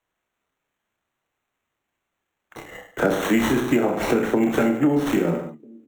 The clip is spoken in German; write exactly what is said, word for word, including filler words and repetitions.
Paris ist die Hauptstadt von Sankt Lucia.